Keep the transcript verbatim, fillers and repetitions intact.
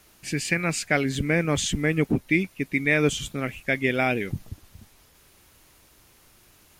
σε ένα σκαλισμένο ασημένιο κουτί και την έδωσε στον αρχικαγκελάριο.